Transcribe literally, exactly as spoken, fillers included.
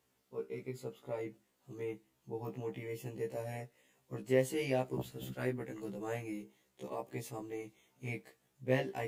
और एक एक सब्सक्राइब हमें बहुत मोटिवेशन देता है। और जैसे ही आप उस सब्सक्राइब बटन को दबाएंगे तो आपके सामने एक बेल